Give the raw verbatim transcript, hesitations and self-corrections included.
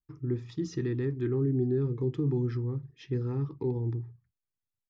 Le fils est l'élève de l'enlumineur ganto-brugeois Girard Orambeau.